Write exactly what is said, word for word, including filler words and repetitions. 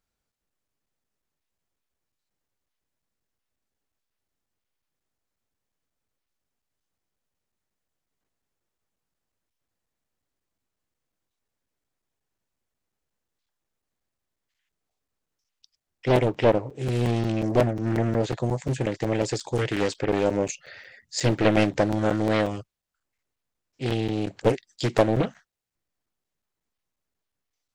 Claro, claro. Y bueno, no, no sé cómo funciona el tema de las escuderías, pero digamos, se implementan una nueva y pues, quitan una.